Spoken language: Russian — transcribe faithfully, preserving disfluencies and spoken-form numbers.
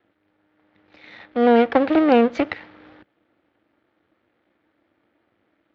Ну и комплиментик.